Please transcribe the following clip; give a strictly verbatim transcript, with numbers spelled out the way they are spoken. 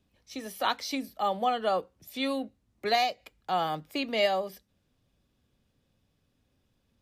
She's a sock. She's um, one of the few black um, females